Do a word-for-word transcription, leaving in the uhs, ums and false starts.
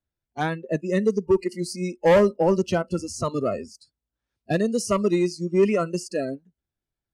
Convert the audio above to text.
And at the end of the book, if you see, all, all the chapters are summarized. And in the summaries, you really understand